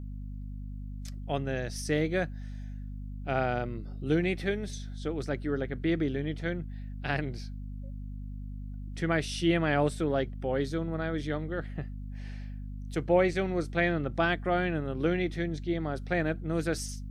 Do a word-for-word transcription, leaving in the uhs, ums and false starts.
on the Sega um, Looney Tunes. So it was like you were like a baby Looney Tune. And to my shame, I also liked Boyzone when I was younger. So Boyzone was playing in the background, and the Looney Tunes game, I was playing it, and there was a